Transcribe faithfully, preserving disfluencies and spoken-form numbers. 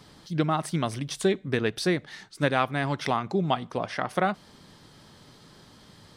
Domácí mazlíčci byli psi. Z nedávného článku Michaela Schaffera